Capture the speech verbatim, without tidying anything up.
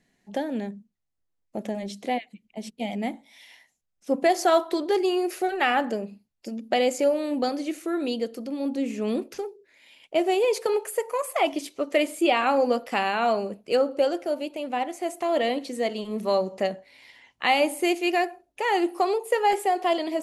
Fontana? Fontana de Trevi? Acho que é, né? O pessoal tudo ali enfurnado. Tudo parecia um bando de formiga, todo mundo junto. Eu falei, gente, como que você consegue, tipo, apreciar o local? Eu, pelo que eu vi, tem vários restaurantes ali em volta. Aí você fica, cara, como que você vai sentar ali no